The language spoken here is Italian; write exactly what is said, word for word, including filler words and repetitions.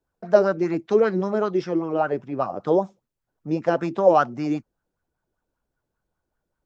ha dato addirittura il numero di cellulare privato. Mi capitò addirittura